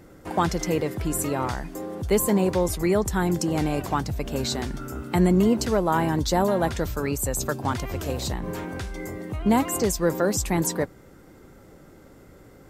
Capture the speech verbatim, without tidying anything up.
Quantitative P C R. This enables real-time D N A quantification, and the need to rely on gel electrophoresis for quantification. Next is reverse transcription.